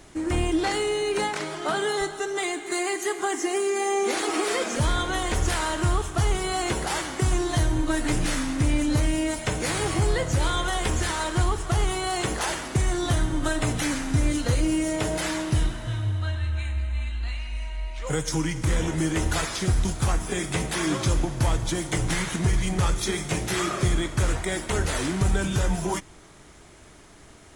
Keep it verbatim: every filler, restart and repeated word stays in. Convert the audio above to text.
छोरी गैल मेरे काछे तू काटेगी के जब बाजेगी बीट मेरी नाचेगी के तेरे करके कढ़ाई मन लैम्बो